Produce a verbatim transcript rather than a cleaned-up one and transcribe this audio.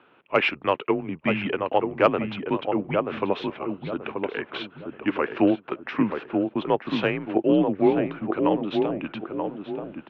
I should not only be an ungallant, but a weak philosopher, said Doctor X, if I thought that truth was not the same for all the world who can understand it.